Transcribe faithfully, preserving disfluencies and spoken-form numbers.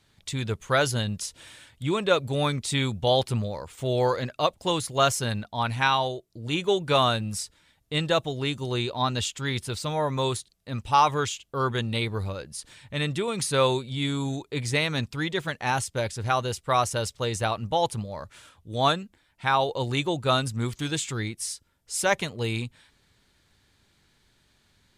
to the present, you end up going to Baltimore for an up-close lesson on how legal guns end up illegally on the streets of some of our most impoverished urban neighborhoods. And in doing so, you examine three different aspects of how this process plays out in Baltimore. One, how illegal guns move through the streets. Secondly,